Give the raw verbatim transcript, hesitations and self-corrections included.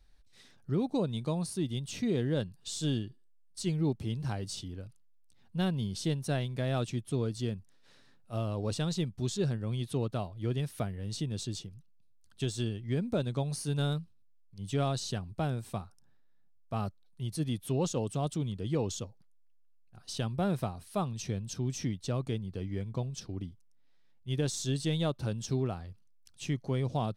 如果你公司已经确认是进入平台期了，那你现在应该要去做一件呃，我相信不是很容易做到，有点反人性的事情，就是原本的公司呢，你就要想办法把你自己左手抓住你的右手，啊，想办法放权出去，交给你的员工处理。你的时间要腾出来，去规划